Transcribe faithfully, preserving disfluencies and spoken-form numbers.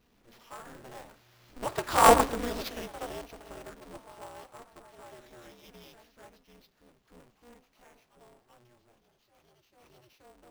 It's harder than ever. What to call it, the real estate financial planner will apply our proprietary eighty-eight strategies to improve cash flow on your residence.